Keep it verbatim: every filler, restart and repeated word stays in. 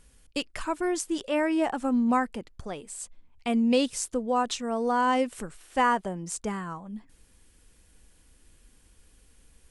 It covers the area of a marketplace and makes the watcher alive for fathoms down.